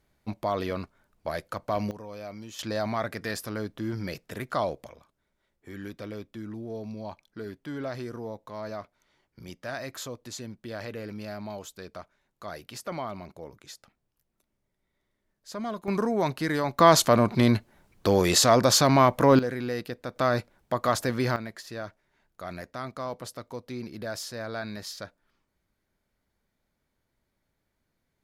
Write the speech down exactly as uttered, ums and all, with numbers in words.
on paljon, vaikkapa muroja ja myslejä marketeista löytyy metrikaupalla. Hyllytä löytyy luomua, löytyy lähiruokaa ja mitä eksoottisempia hedelmiä ja mausteita kaikista maailmankolkista. Samalla kun ruoankirjo on kasvanut, niin toisaalta samaa broilerileikettä tai pakastevihanneksia kannetaan kaupasta kotiin idässä ja lännessä.